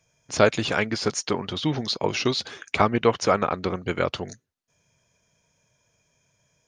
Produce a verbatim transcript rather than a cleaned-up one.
Zeitlich eingesetzter Untersuchungsausschuss kam jedoch zu einer anderen Bewertung.